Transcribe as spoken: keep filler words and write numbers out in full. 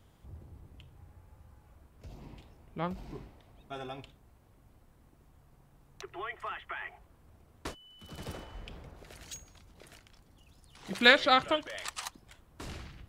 Long. Better long. Deploying flashbang. Die Flash, Achtung.